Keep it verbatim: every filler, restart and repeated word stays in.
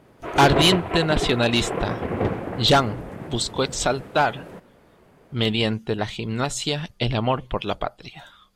Ardiente nacionalista, Jan buscó exaltar, mediante la gimnasia, el amor por la patria.